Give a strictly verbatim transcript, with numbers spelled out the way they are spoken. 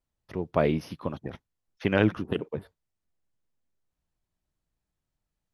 otro país y conocer. Si no es el crucero, pues.